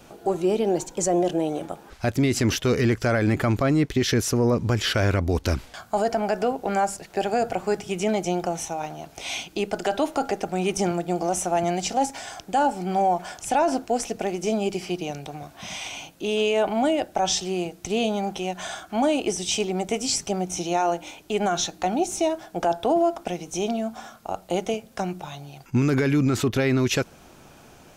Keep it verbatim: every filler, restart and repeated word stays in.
уверенность и за мирное небо. Отметим, что электоральной кампании предшествовала большая работа. В этом году у нас впервые проходит единый день голосования. И подготовка к этому единому дню голосования началась давно, сразу после проведения референдума. И мы прошли тренинги, мы изучили методические материалы, и наша комиссия готова к проведению этой кампании. Многолюдно с утра и на участке.